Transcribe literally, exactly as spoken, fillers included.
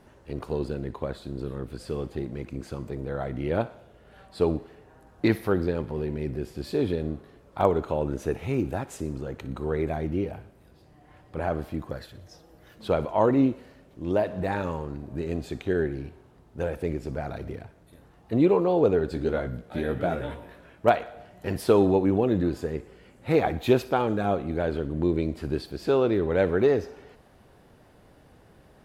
and close-ended questions in order to facilitate making something their idea. So if, for example, they made this decision, I would have called and said, hey, that seems like a great idea, but I have a few questions. So I've already let down the insecurity that I think it's a bad idea. Yeah. And you don't know whether it's a good idea or a bad idea. Right. And so what we want to do is say, hey, I just found out you guys are moving to this facility or whatever it is.